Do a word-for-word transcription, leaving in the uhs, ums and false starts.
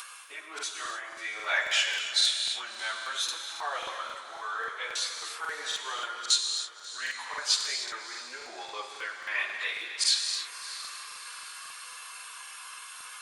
It was during the elections when members of Parliament were, as the phrase runs, requesting a renewal of their mandates.